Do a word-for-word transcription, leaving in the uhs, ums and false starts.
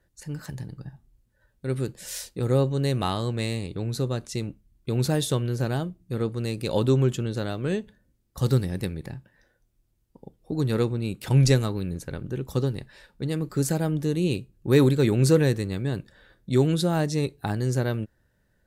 생각한다는 거야. 여러분, 여러분의 마음에 용서받지 용서할 수 없는 사람, 여러분에게 어둠을 주는 사람을 걷어내야 됩니다. 혹은 여러분이 경쟁하고 있는 사람들을 걷어내야. 왜냐하면 그 사람들이 왜 우리가 용서를 해야 되냐면, 용서하지 않은 사람,